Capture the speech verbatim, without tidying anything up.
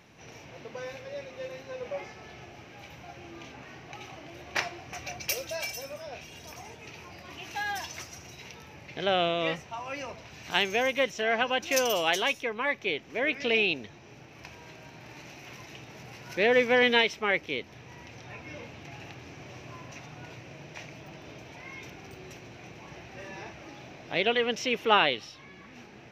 Natabayan ka yan, hindi na yung lalabas. Balota, saan ka? Hello. Yes, how are you? I'm very good, sir. How about you? I like your market. Very clean. Very, very nice market. Thank you. I don't even see flies.